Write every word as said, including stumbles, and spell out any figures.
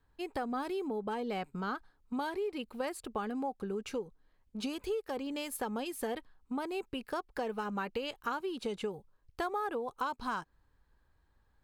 હું તમારી મોબાઈલ ઍપમાં મારી રિકવેસ્ટ પણ મોકલું છું જેથી કરીને સમયસર મને પિકઅપ કરવા માટે આવી જજો, તમારો આભાર.